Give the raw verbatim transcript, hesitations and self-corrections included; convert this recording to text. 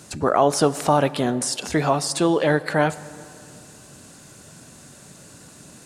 were also fought against through hostile aircraft